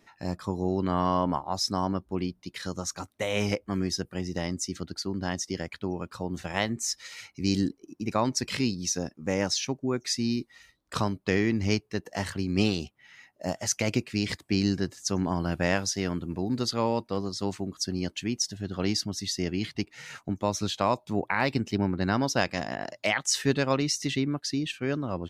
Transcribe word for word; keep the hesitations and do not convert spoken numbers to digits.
äh, Corona-Massnahmenpolitiker, dass gerade der hätte noch müssen Präsident sein von der Gesundheitsdirektorenkonferenz, weil in der ganzen Krise wäre es schon gut gewesen, die Kantone hätten ein bisschen mehr äh, ein Gegengewicht bildet zum Alain Berset und dem Bundesrat, oder? So funktioniert die Schweiz, der Föderalismus ist sehr wichtig. Und Basel-Stadt, wo eigentlich, muss man dann auch mal sagen, äh, erzföderalistisch immer war früher, aber